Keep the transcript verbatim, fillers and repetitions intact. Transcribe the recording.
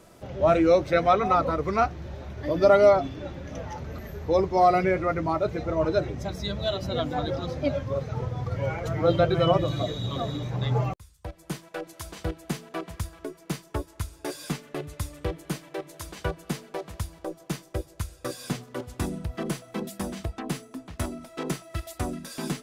వారి యోగక్షేమాలు నా తరఫున తొందరగా కోలుకోవాలనేటువంటి మాట చెప్పిన వాడు జరిగింది. ట్వెల్వ్ థర్టీ తర్వాత వస్తారు.